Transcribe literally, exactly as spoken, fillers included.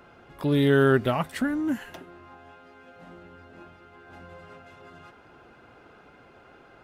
Nuclear doctrine?